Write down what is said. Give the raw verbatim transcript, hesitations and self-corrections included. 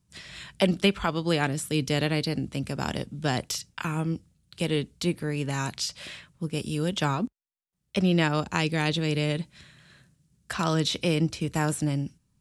And they probably honestly did it. I didn't think about it, but um, get a degree that will get you a job. And, you know, I graduated college in two thousand